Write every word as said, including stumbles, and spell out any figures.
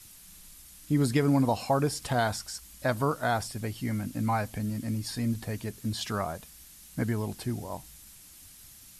He was given one of the hardest tasks ever asked of a human, in my opinion, and he seemed to take it in stride. Maybe a little too well.